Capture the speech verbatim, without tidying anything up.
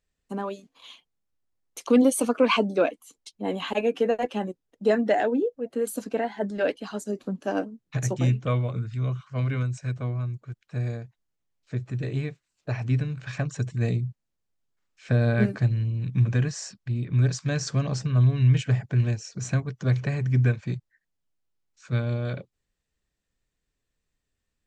ثانوي تكون لسه فاكره لحد دلوقتي. يعني حاجة كده كانت جامدة قوي وانت لسه فاكرها لحد دلوقتي، حصلت وانت أكيد صغير. طبعا، في موقف عمري ما أنساه. طبعا كنت آه، في ابتدائي، تحديدا في خمسة ابتدائي. مم. فكان مدرس بي... مدرس ماس، وأنا أصلا عموما مش بحب الماس، بس أنا كنت بجتهد جدا فيه. فكان